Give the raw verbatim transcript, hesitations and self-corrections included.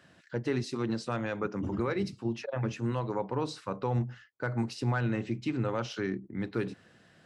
Хотели сегодня с вами об этом поговорить. Получаем очень много вопросов о том, как максимально эффективны ваши методики.